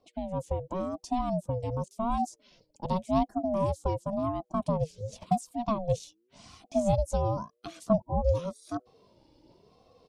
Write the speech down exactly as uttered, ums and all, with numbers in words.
Spielen wir für Barty von Game of Thrones oder Draco Malfoy von Harry Potter. Ich, ich weiß wieder nicht. Die sind so ach, von oben herab